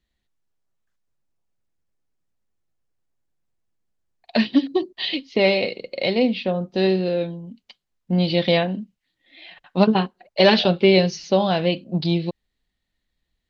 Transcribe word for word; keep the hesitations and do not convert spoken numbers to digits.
C'est, elle est une chanteuse euh, nigériane. Voilà, elle a chanté un son avec Givo.